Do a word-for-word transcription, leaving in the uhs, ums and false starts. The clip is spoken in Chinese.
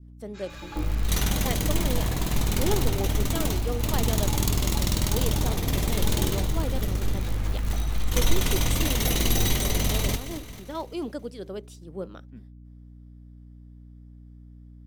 真的可以。但东南亚，无论怎么，我不叫你用坏掉的东西生活，我也叫你不可以用坏掉的东西生活呀。我第一次去，我发现，你知道，因为我们各国记者都会提问嘛。嗯